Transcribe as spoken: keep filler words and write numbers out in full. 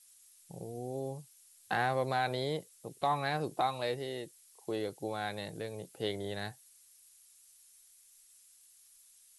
โอ้อ่าประมาณนี้ถูกต้องนะถูกต้องเลยที่คุยกับกูมาเนี่ยเรื่องนี้เพลงนี้นะ